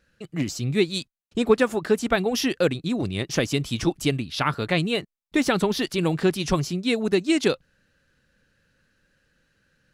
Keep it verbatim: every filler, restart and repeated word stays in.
日新月异。英国政府科技办公室二零一五年率先提出监理沙盒概念，对想从事金融科技创新业务的业者